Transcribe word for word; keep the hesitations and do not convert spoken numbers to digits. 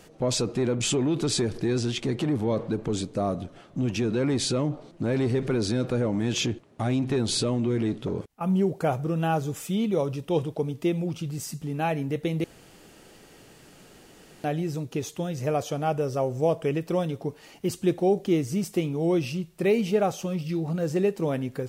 possa ter absoluta certeza de que aquele voto depositado no dia da eleição, né, ele representa realmente a intenção do eleitor. Amilcar Brunazzo Filho, auditor do Comitê Multidisciplinar Independente, analisam questões relacionadas ao voto eletrônico, explicou que existem hoje três gerações de urnas eletrônicas.